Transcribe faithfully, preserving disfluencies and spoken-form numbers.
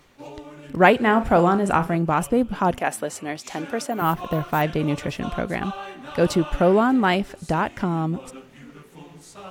Right now, Prolon is offering Boss Babe podcast listeners ten percent off their five-day nutrition program. Go to prolonlife dot com